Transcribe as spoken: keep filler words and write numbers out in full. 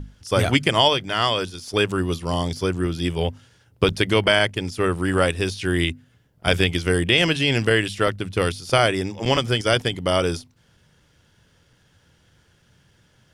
It's like yeah. we can all acknowledge that slavery was wrong, slavery was evil, but to go back and sort of rewrite history, I think, is very damaging and very destructive to our society. And one of the things I think about is